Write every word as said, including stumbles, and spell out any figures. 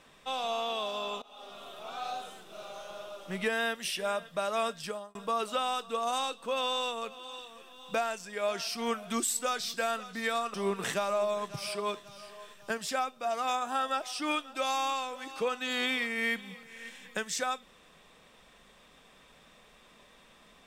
میگم شب برات جان بازا دعا کن. بعضیاشون دوست داشتن بیان جون خراب شد، امشب برا همشون دعا میکنیم. امشب